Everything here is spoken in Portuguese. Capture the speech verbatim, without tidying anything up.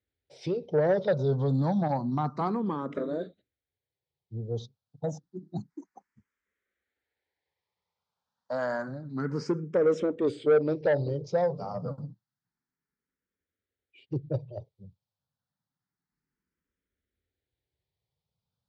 Cinco é, quer dizer, não, mo- matar não mata, né? E você- Mas, é, né? Mas você me parece uma pessoa mentalmente saudável.